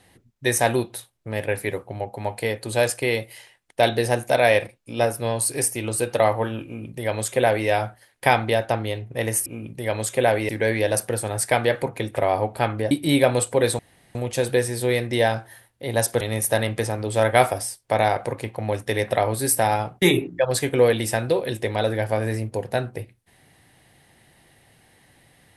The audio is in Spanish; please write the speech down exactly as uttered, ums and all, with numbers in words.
De salud, me refiero, como, como que tú sabes que tal vez al traer los nuevos estilos de trabajo, l- digamos que la vida cambia también, el, est- digamos que la vida, el estilo de vida de las personas cambia porque el trabajo cambia y, y digamos por eso muchas veces hoy en día eh, las personas están empezando a usar gafas para, porque como el teletrabajo se está, Sí, digamos que globalizando, el tema de las gafas es importante.